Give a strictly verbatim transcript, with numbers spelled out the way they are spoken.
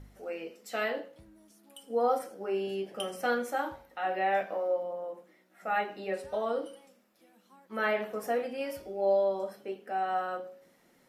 with child was with Constanza, a girl of five years old. My responsibilities was pick up